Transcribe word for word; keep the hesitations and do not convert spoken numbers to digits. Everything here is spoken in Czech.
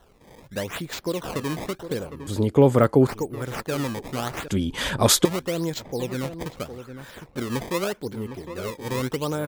Dalších skoro sedm set firem vzniklo v rakousko-uherském mocnářství a z toho téměř polovina v Praze. Průmyslové podniky byly orientované